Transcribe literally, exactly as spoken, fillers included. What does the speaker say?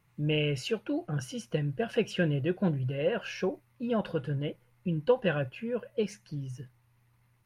Mais surtout un système perfectionné de conduit d'air chaud y entretenait une température exquise.